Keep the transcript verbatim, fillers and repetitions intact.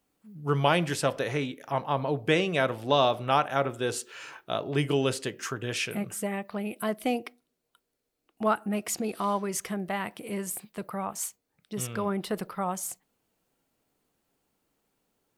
remind yourself that, hey, I'm, I'm obeying out of love, not out of this uh, legalistic tradition. Exactly. I think what makes me always come back is the cross, just mm. going to the cross.